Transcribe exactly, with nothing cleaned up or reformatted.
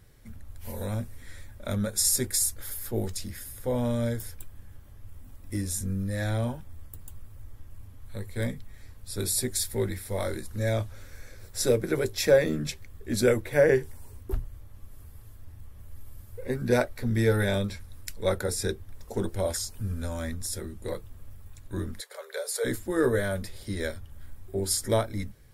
All right, um, six forty-five is now. Okay, so six forty-five is now. So a bit of a change is okay, and that can be around, like I said, quarter past nine. So we've got room to come down. So if we're around here or slightly